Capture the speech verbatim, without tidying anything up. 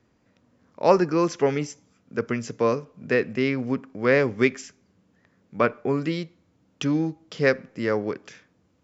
all the girls promised the principal that they would wear wigs but only two kept their word